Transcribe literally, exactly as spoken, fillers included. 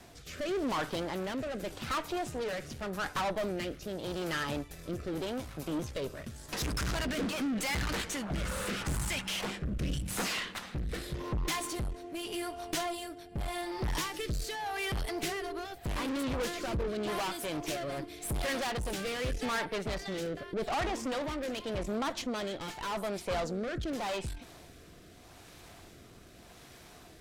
trademarking a number of the catchiest lyrics from her album nineteen eighty-nine, including these favorites. Could have been getting down to this sick beat. Nice to meet you, where you been? I could show you incredible things. I knew you were trouble when you walked in, Taylor. Turns out it's a very smart business move. With artists no longer making as much money off album sales, merchandise